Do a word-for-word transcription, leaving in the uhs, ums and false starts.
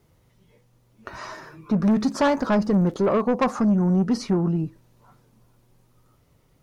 Die Blütezeit reicht in Mitteleuropa von Juni bis Juli.